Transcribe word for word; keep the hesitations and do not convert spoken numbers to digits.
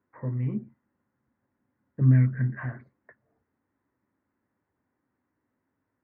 for me?" the American asked.